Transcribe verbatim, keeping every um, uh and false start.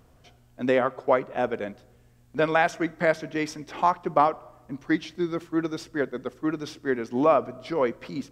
And they are quite evident. Then last week, Pastor Jason talked about and preached through the fruit of the Spirit, that the fruit of the Spirit is love, joy, peace,